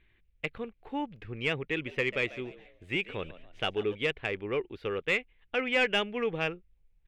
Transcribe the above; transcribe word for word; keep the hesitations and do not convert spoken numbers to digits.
এখন খুব ধুনীয়া হোটেল বিচাৰি পাইছোঁ যিখন চাবলগীয়া ঠাইবোৰৰ ওচৰতে আৰু ইয়াৰ দামবোৰো ভাল।